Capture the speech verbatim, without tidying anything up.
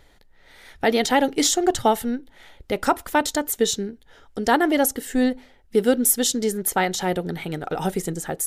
Weil die Entscheidung ist schon getroffen, der Kopf quatscht dazwischen und dann haben wir das Gefühl, wir würden zwischen diesen zwei Entscheidungen hängen. Häufig sind es halt